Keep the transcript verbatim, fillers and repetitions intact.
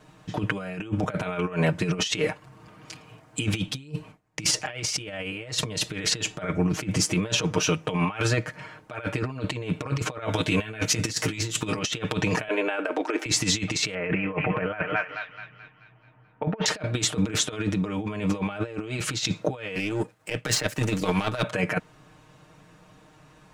του αερίου που καταναλώνει από τη Ρωσία. Ειδικοί της άι σι άι ες, μιας υπηρεσίας που παρακολουθεί τις τιμές όπως ο Tom Marzek, παρατηρούν ότι είναι η πρώτη φορά από την έναρξη της κρίσης που η Ρωσία αποτυγχάνει να ανταποκριθεί στη ζήτηση αερίου από πελάτες. Όπως είχα πει στο Brief Story την προηγούμενη εβδομάδα, η ροή φυσικού αερίου έπεσε αυτή τη βδομάδα από τα εκατό